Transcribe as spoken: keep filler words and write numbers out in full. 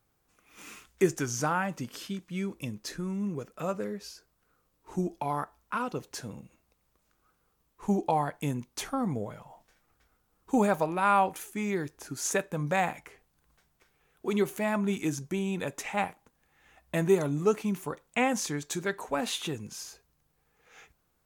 is designed to keep you in tune with others who are out of tune, who are in turmoil, who have allowed fear to set them back. When your family is being attacked and they are looking for answers to their questions.